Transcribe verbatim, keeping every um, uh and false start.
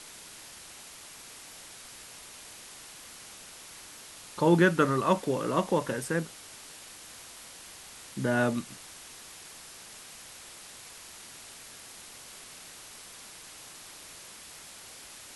قوي جدا، الاقوى الاقوى كاسامي. ده